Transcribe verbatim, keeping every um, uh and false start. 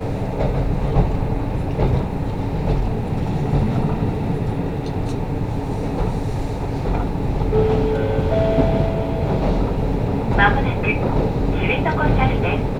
まもなく知床ジャルです。